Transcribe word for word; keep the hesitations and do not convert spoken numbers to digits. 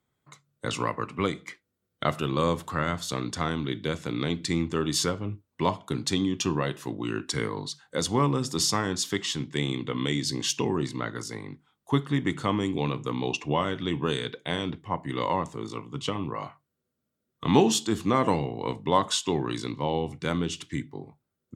as Robert Blake. After Lovecraft's untimely death in nineteen thirty-seven, Bloch continued to write for Weird Tales, as well as the science fiction-themed Amazing Stories magazine, quickly becoming one of the most widely read and popular authors of the genre. Most, if not all, of Bloch's stories involve damaged people.